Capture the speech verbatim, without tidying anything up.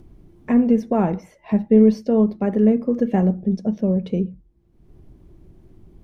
and his wife's have been restored by the local development authority.